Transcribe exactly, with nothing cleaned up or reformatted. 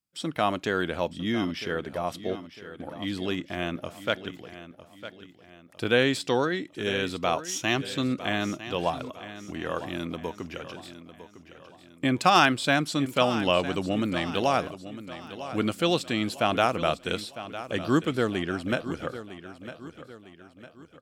and commentary to help you share the gospel more easily and effectively. Today's story is about Samson and Delilah. We are in the book of Judges. In time, Samson fell in love with a woman named Delilah. When the Philistines found out about this, a group of their leaders met with her.